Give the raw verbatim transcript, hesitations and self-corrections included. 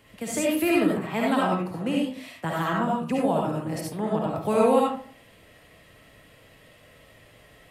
Jeg kan se filmen, der handler om en komet, der rammer jorden, og en astronomer, der prøver